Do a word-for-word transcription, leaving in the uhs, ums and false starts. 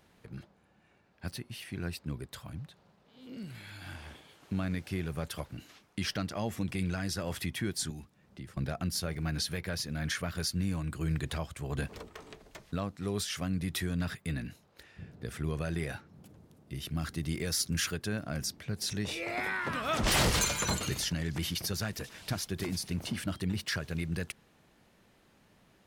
Hatte ich vielleicht nur geträumt? Meine Kehle war trocken. Ich stand auf und ging leise auf die Tür zu, die von der Anzeige meines Weckers in ein schwaches Neongrün getaucht wurde. Lautlos schwang die Tür nach innen. Der Flur war leer. Ich machte die ersten Schritte, als plötzlich... Blitzschnell wich ich zur Seite, tastete instinktiv nach dem Lichtschalter neben der Tür.